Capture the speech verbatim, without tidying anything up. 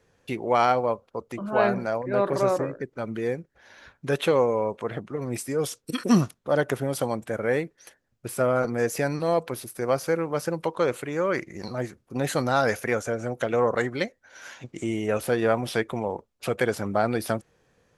Chihuahua o Ay, Tijuana, qué una cosa así horror. que también. De hecho, por ejemplo, mis tíos, ahora que fuimos a Monterrey, estaban, me decían, no, pues este va a ser, va a ser un poco de frío y no, hay- no hizo nada de frío, o sea, hace un calor horrible. Y, o sea, llevamos ahí como suéteres en bando y